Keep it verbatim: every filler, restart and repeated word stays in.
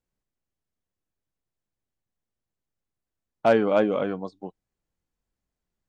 ايوه ايوه ايوه مظبوط.